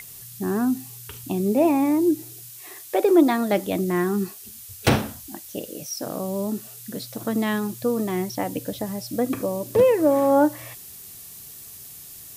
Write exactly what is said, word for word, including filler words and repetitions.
No? And then, pwede mo nang lagyan ng, okay, so, gusto ko ng tuna, sabi ko sa husband ko, pero,